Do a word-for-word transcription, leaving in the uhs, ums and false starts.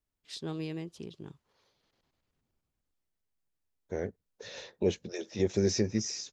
Isto não me ia mentir, não. Ok? Mas poder-te ia fazer sentido se